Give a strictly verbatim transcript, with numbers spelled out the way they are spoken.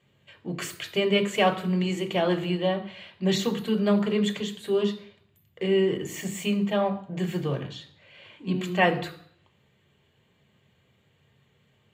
O que se pretende é que se autonomize aquela vida, mas sobretudo não queremos que as pessoas uh, se sintam devedoras. E, portanto,